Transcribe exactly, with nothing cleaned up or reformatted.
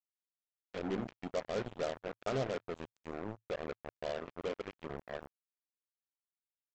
Er nimmt über all die Jahre keinerlei Position für eine Partei oder Religion ein.